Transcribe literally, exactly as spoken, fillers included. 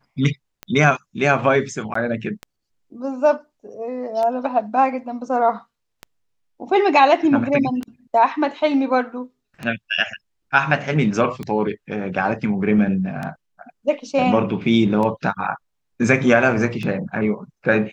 ليه- ليها ليها فايبس معينه كده. بالظبط. آه، انا بحبها جدا بصراحة. وفيلم جعلتني احنا محتاجين. مجرما بتاع احمد حلمي برضو. احنا احمد حلمي، ظرف طارق، آه، جعلتني مجرما، زكي آه، شان. برضو في اللي هو بتاع زكي، يا لا زكي شان، ايوه كان